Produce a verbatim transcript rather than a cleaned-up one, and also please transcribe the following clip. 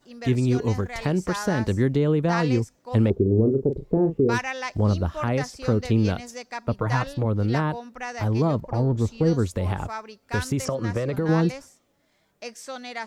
giving you over ten percent of your daily value and making wonderful pistachios one of the highest protein nuts. But perhaps more than that, I love all of the flavors they have. Their sea salt and vinegar ones,